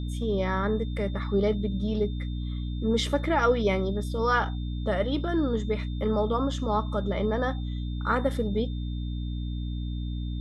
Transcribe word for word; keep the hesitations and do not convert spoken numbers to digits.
انتي عندك تحويلات بتجيلك؟ مش فاكرة قوي يعني، بس هو تقريبا مش بيح... الموضوع مش معقد، لان انا قاعدة في البيت